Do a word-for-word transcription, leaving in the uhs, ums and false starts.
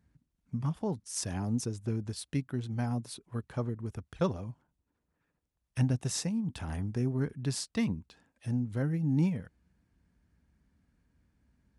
muffled sounds as though the speakers' mouths were covered with a pillow, and at the same time they were distinct and very near.